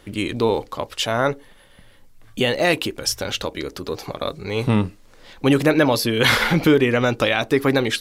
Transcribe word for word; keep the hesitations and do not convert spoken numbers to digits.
dolgok kapcsán ilyen elképesztően stabil tudott maradni. Hm. Mondjuk nem, nem az ő bőrére ment a játék, vagy nem is